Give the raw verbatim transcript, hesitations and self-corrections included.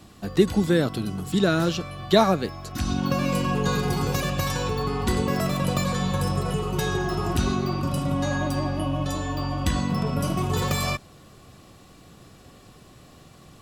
La découverte de nos villages Garavette.